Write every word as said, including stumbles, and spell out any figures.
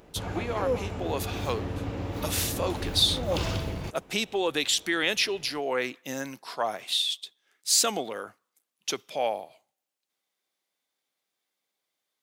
We are a people of hope, of focus, a people of experiential joy in Christ, similar to Paul.